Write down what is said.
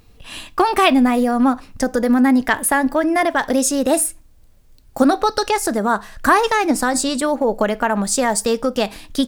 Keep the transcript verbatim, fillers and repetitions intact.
今回の内容もちょっとでも何か参考になれば嬉しいです。このポッドキャストでは海外の スリーシー 情報をこれからもシェアしていくけ、聞き